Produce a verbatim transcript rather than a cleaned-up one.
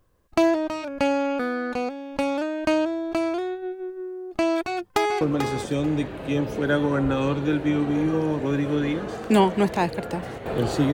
¿Formalización de quién fuera gobernador del Biobío, Rodrigo Díaz? No, no está descartado. ¿Él sigue